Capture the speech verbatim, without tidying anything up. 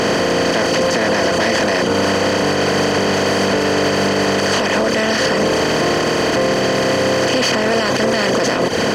ตัดสินใจอะไรแล้วไม่ให้คะแนนขอโทษด้วยนะคะที่ใช้เวลาตั้งนานกว่าจะ